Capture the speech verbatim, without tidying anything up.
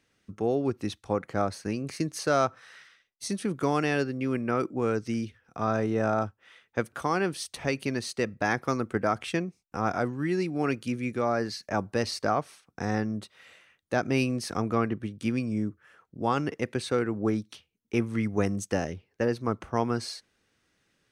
the ball with this podcast thing. Since uh, since we've gone out of the new and noteworthy, I uh, have kind of taken a step back on the production. Uh, I really want to give you guys our best stuff, and that means I'm going to be giving you one episode a week every Wednesday. That is my promise.